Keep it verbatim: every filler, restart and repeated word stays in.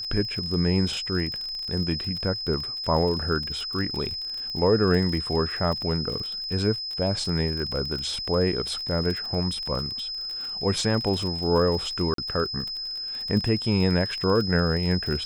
pitch of the main street, and the detective followed her discreetly, loitering before shop windows, as if fascinated by the display of Scottish homespuns, or samples of Royal Stewart tartan, and taking an extraordinary interest